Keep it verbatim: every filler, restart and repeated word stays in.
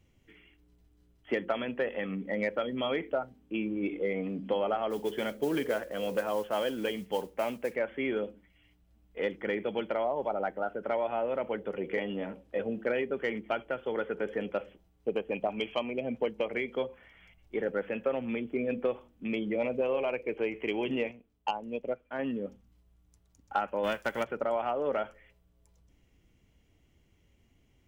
Ciertamente en, en esta misma vista y en todas las alocuciones públicas hemos dejado saber lo importante que ha sido el crédito por trabajo para la clase trabajadora puertorriqueña. Es un crédito que impacta sobre setecientas mil familias en Puerto Rico y representa unos mil quinientos millones de dólares que se distribuyen año tras año a toda esta clase trabajadora.